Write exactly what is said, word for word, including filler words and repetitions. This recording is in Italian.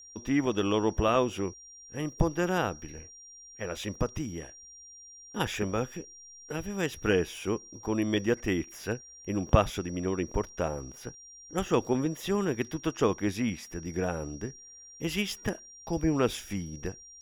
Il motivo del loro plauso è imponderabile, è la simpatia. Aschenbach aveva espresso con immediatezza, in un passo di minore importanza, la sua convinzione che tutto ciò che esiste di grande esista come una sfida